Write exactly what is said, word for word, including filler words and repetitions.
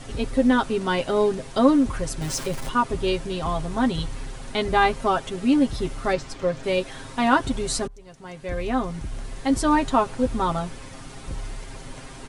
It could not be my own, own Christmas if Papa gave me all the money, and I thought to really keep Christ's birthday, I ought to do something of my very own, and so I talked with Mama.